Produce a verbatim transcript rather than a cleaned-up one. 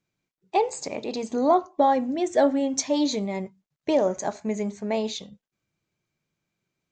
Instead, it is locked by misorientation and built of misinformation.